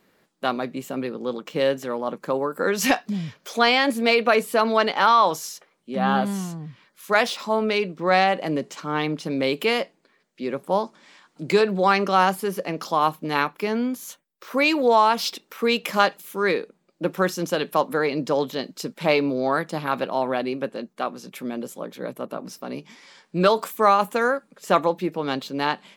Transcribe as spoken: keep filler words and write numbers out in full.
That might be somebody with little kids or a lot of coworkers. Mm. Plans made by someone else. Yes. Mm. Fresh homemade bread and the time to make it. Beautiful. Good wine glasses and cloth napkins. Pre-washed, pre-cut fruit. The person said it felt very indulgent to pay more to have it already, but that, that was a tremendous luxury. I thought that was funny. Milk frother. Several people mentioned that.